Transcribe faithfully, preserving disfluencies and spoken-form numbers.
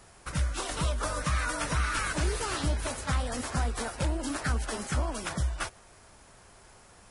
Unser Hit ist bei uns heute oben auf dem Thron.